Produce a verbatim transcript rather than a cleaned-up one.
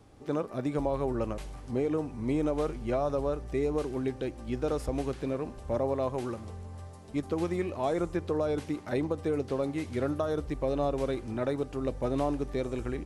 அதிகமாக உள்ளனர். மேலும் மீனவர், யாதவர், தேவர் உள்ளிட்ட இதர சமூகத்தினரும் பரவலாக உள்ளனர். இத்தொகுதியில் ஆயிரத்தி தொள்ளாயிரத்தி ஐம்பத்தி ஏழு தொடங்கி இரண்டாயிரத்தி பதினாறு வரை நடைபெற்றுள்ள பதினான்கு தேர்தல்களில்